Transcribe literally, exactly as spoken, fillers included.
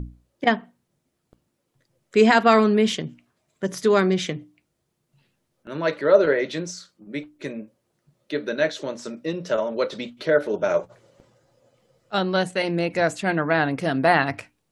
Yeah. We have our own mission. Let's do our mission. And unlike your other agents, we can give the next one some intel on what to be careful about. Unless they make us turn around and come back.